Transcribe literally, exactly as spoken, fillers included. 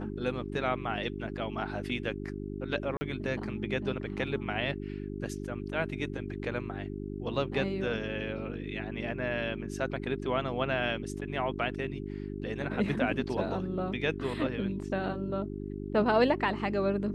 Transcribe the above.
لما بتلعب مع ابنك او مع حفيدك. لا الراجل ده كان بجد وانا بتكلم معاه فاستمتعت جدا بالكلام معاه والله بجد. ايوه آه، يعني انا من ساعه ما كلمت وانا وانا مستني اقعد معاه تاني لان انا حبيت ان قعدته شاء والله الله، بجد والله يا ان بنتي. شاء الله. طب هقول لك على حاجة برضه